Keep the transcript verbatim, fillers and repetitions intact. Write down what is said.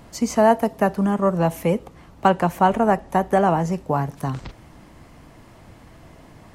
si s'ha detectat un error de fet pel que fa al redactat de la base quarta.